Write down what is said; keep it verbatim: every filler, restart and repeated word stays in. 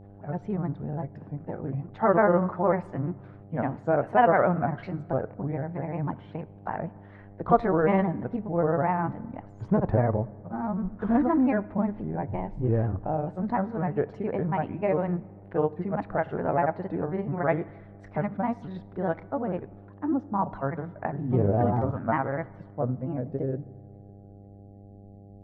As humans, we like to think that we chart our own course and, you know, so set our own actions, but we are very much shaped by the culture we're in and the people we're around, and yes. It's not terrible. Um, depends on your point of view, I guess. Yeah. Uh, sometimes when I get too in my ego and feel too much pressure that I have to do everything right, it's kind of nice to just be like, oh wait, I'm a small part of everything. Yeah. It really doesn't matter if this one thing I did